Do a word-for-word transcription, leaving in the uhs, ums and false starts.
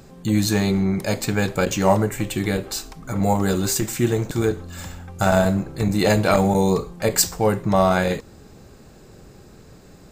using Activate by Geometry to get a more realistic feeling to it. And in the end I will export my